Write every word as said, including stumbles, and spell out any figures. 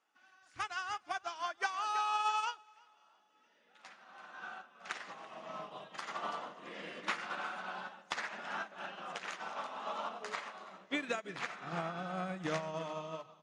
Bir daha bir. Ya.